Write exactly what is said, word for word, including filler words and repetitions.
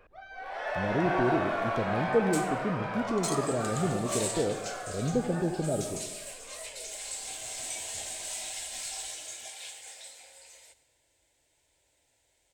நிறைய பேர் இப்போ மென்டல் ஹெல்த்துக்கு முக்கியத்துவம் கொடுக்குறாங்கன்னு நினைக்கிறப்ப ரொம்ப சந்தோஷமாக இருக்குது.